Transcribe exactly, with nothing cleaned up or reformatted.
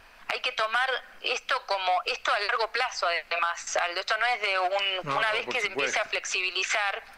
hay que tomar esto como esto a largo plazo, además, Aldo. Esto no es de un, no, una no, vez que se empiece a flexibilizar,